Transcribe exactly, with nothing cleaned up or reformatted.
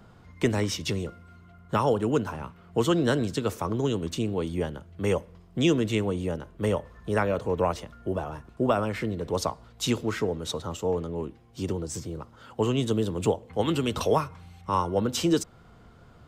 跟他一起经营。然后我就问他呀，我说你那你这个房东有没有经营过医院呢？没有。你有没有经营过医院呢？没有。你大概要投了多少钱？五百万。五百万是你的多少？几乎是我们手上所有能够移动的资金了。我说你准备怎么做？我们准备投啊啊，我们亲自